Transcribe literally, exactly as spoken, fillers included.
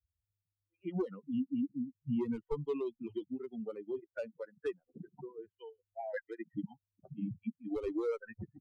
y bueno, y, y, y en el fondo lo, lo que ocurre con Gualeguay está en cuarentena, ¿no es cierto? Eso va a ver clarísimo, y, y, y Gualeguay va a tener que